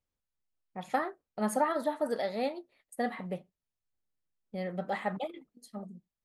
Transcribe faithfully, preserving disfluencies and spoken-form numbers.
عارفاها؟ انا صراحه مش بحفظ الاغاني، بس انا بحبها. يعني ببقى حباها بس مش حافظها.